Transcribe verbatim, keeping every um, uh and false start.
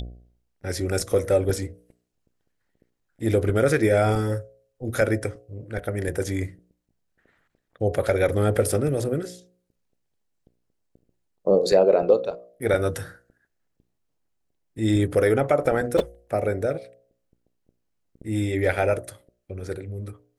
así una escolta o algo así. Y lo primero sería un carrito, una camioneta así, como para cargar nueve personas más o menos. O sea, grandota. Granota. Y por ahí un apartamento para arrendar y viajar harto, conocer el mundo.